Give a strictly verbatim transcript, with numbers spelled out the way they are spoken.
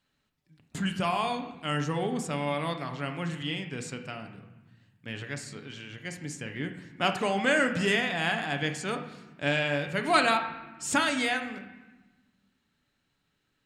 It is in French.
Plus tard, un jour, ça va valoir de l'argent. Moi, je viens de ce temps-là. Mais je reste, je, je reste mystérieux. Mais en tout cas, on met un billet hein, avec ça. Euh, fait que voilà, cent yens.